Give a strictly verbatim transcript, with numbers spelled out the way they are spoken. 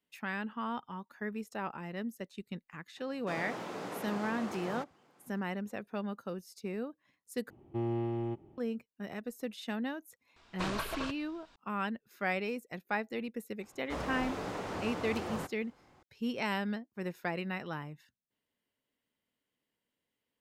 try on haul all curvy style items that you can actually wear. Some are on deal. Some items have promo codes too. So link in the episode show notes, and I will see you on Fridays at five thirty Pacific Standard Time, eight thirty Eastern P M for the Friday Night Live.